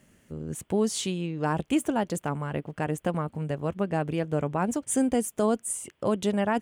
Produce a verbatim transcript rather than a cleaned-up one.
spus și artistul acesta mare cu care stăm acum de vorbă, Gabriel Dorobanțu, sunteți toți o generație